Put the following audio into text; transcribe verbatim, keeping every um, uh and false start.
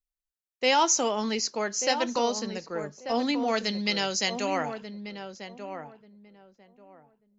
They also only scored seven goals in the group, only more than Minnows Andorra.